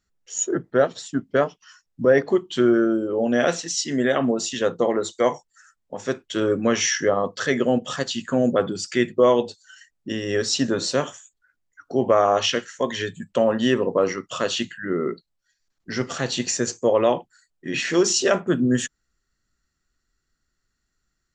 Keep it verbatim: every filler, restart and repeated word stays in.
Super, super. Bah écoute, euh, on est assez similaires. Moi aussi, j'adore le sport. En fait, euh, moi, je suis un très grand pratiquant bah, de skateboard et aussi de surf. Du coup, bah, à chaque fois que j'ai du temps libre, bah, je pratique le, je pratique ces sports-là. Et je fais aussi un peu de muscu.